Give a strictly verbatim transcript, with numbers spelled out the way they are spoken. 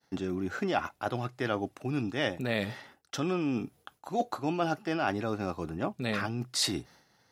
이제 우리 흔히 아동 학대라고 보는데 네. 저는 꼭 그것만 학대는 아니라고 생각하거든요. 네. 방치,